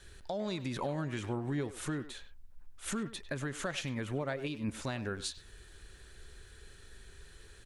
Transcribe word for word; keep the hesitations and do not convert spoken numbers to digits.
Only these oranges were real fruit. Fruit as refreshing as what I ate in Flanders.